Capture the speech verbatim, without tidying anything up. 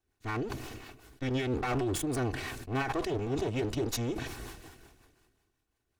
phán. Tuy nhiên, bà bổ sung rằng Nga có thể muốn thể hiện thiện chí